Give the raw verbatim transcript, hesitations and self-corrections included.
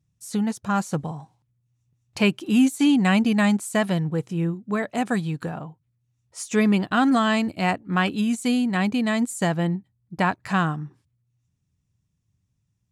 soon as possible. Take Easy ninety-nine point seven with you wherever you go. Streaming online at my easy nine nine seven dot com.